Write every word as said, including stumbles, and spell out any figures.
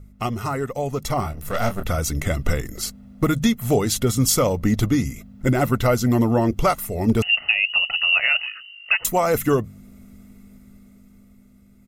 I'm hired all the time for advertising campaigns. But a deep voice doesn't sell B two B, and advertising on the wrong platform doesn't. That's why if you're a